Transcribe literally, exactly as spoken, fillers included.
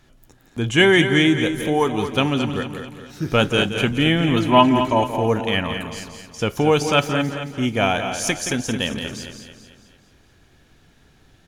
The jury agreed that Ford was dumb as a brick, but the Tribune was wrong to call Ford an anarchist. So for his suffering, he got six cents in damages.